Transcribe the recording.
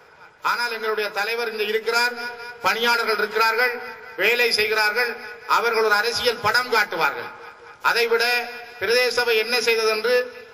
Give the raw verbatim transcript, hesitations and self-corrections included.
ஆனால் எங்களுடைய தலைவர் இங்கே இருக்கிறார், பணியாளர்கள் இருக்கிறார்கள், வேலை செய்கிறார்கள். அவர்கள் ஒரு அரசியல் படம் காட்டுவார்கள். அதைவிட பிரதேச சபை என்ன செய்தது என்று